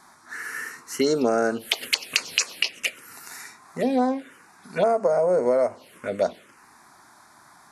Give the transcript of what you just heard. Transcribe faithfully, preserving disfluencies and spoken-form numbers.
Simon. Ya. Apa apa? Apa? Apa?